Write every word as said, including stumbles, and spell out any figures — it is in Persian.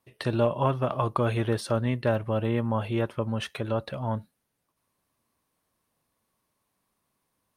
اطلاعات و آگاهیرسانی درباره ماهیت و مشکلات آن